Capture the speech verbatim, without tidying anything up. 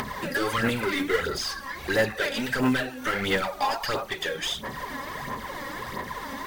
governing Liberals, led by incumbent Premier Arthur Peters.